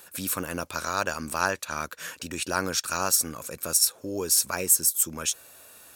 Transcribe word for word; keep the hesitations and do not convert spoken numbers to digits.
wie von einer Parade am Wahltag, die durch lange Straßen auf etwas Hohes, Weißes zumarschiert.